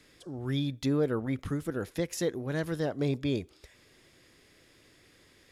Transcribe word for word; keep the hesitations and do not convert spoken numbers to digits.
redo it or reproof it or fix it, whatever that may be.